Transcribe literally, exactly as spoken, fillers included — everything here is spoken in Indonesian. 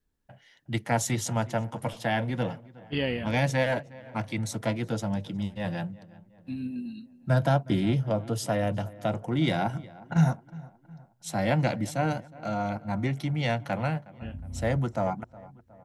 dikasih semacam kepercayaan gitu lah. Iya, iya. Makanya saya makin suka gitu sama kimia kan. Hmm. Nah tapi waktu saya daftar kuliah, saya nggak bisa uh, ngambil kimia karena saya buta warna.